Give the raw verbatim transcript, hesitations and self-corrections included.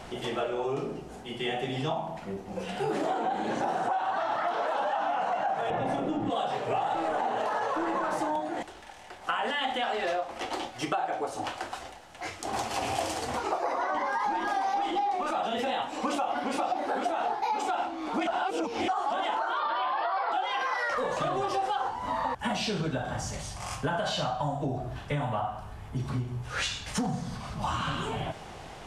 Il était valeureux, il était intelligent. Il était surtout courageux. Tous les poissons à l'intérieur du bac à poissons. Oui, oui, bouge pas, j'en ai fait un. Bouge pas, bouge pas, bouge pas, bouge pas. Oui, reviens, reviens, ne bouge pas. Un cheveu de la princesse l'attacha en haut et en bas. Il prit. Fou.